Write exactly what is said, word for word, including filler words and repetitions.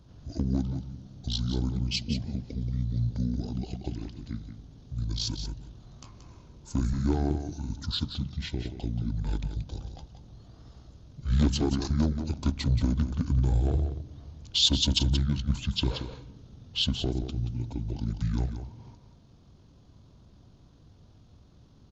أول زيارة لمسؤول حكومي منذ العقد من الزمن، فهي تشكل إشارة قوية من هذا المنطلق. هي تاريخية وأكدت ذلك لأنها ستتميز بافتتاح سفارة المملكة المغربية